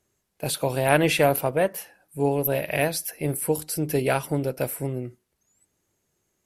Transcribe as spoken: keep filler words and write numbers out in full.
Das koreanische Alphabet wurde erst im fünfzehnten Jahrhundert erfunden.